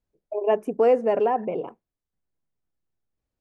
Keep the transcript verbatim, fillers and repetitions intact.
De verdad, si puedes verla, vela.